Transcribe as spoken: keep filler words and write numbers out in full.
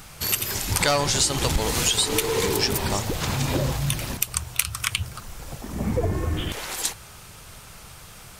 Kámo, že jsem to položil, že jsem to položil, kámo.